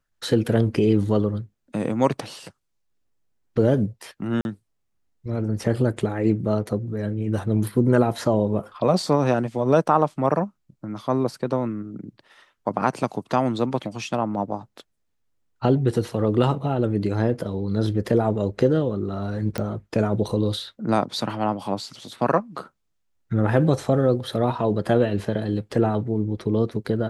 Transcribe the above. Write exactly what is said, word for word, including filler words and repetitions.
وصلت رانك ايه في فالورانت؟ مورتال. بجد؟ لا ده انت شكلك لعيب بقى. طب يعني ده احنا المفروض نلعب سوا بقى. خلاص اه يعني والله تعالى في مرة نخلص كده ون... وابعت لك وبتاع ونظبط ونخش نلعب مع بعض. هل بتتفرج لها بقى على فيديوهات او ناس بتلعب او كده، ولا انت بتلعب وخلاص؟ لا بصراحة بلعب خلاص، انت بتتفرج؟ انا بحب اتفرج بصراحة وبتابع الفرق اللي بتلعب والبطولات وكده.